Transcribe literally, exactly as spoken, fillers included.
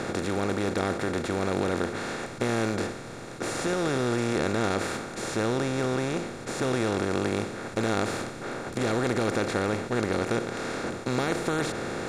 Did you want to be a doctor? Did you want to whatever? And sillily enough, sillily, sillily enough, yeah, we're going to go with that, Charlie. We're going to go with it. My first